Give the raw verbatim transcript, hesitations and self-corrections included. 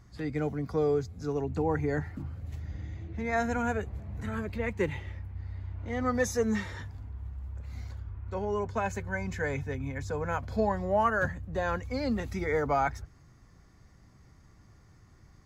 So you can open and close. There's a little door here. And yeah, they don't have it, they don't have it connected. And we're missing the whole little plastic rain tray thing here. So we're not pouring water down into your airbox.